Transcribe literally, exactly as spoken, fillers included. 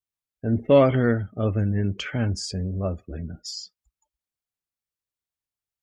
and thought her of an entrancing loveliness.